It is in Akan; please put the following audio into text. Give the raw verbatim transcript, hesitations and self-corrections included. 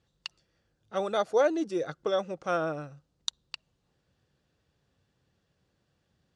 Ahunafo ani gye akplɛ ho paa.